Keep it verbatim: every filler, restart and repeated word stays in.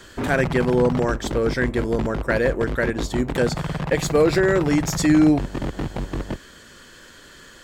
kind of give a little more exposure and give a little more credit where credit is due, because exposure leads to